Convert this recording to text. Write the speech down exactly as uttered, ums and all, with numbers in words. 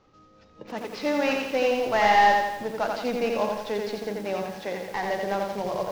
It's like a two-week thing where we've got two big orchestras, two symphony orchestras, and there's another smaller orchestra